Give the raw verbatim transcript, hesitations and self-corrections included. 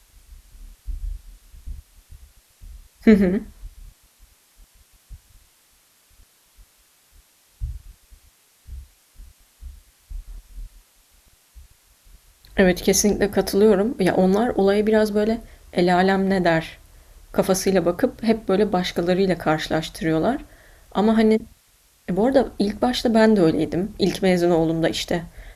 Hı hı. Evet, kesinlikle katılıyorum. Ya onlar olaya biraz böyle el alem ne der kafasıyla bakıp hep böyle başkalarıyla karşılaştırıyorlar. Ama hani e, bu arada ilk başta ben de öyleydim. İlk mezun olduğumda işte.